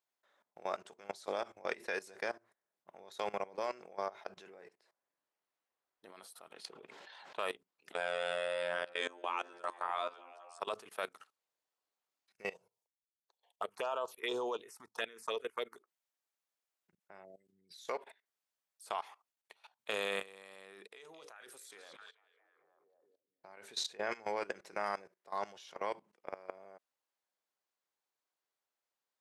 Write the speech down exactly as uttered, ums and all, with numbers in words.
وأن تقيموا الصلاة وإيتاء الزكاة وصوم رمضان وحج البيت لمن استطاع إليه سبيلا. طيب آه وعدد ركعات صلاة الفجر اثنين. طب تعرف ايه هو الاسم التاني لصلاة الفجر؟ آه الصبح. صح. آه ايه هو تعريف الصيام؟ تعريف الصيام هو الامتناع عن الطعام والشراب آه